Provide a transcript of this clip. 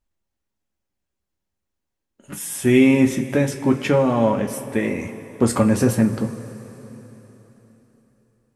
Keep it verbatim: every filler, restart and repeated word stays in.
Sí, sí te escucho, este, pues con ese acento.